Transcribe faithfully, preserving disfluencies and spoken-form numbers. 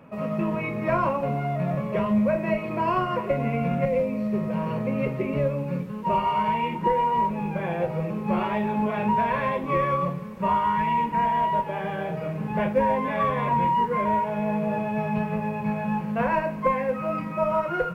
Better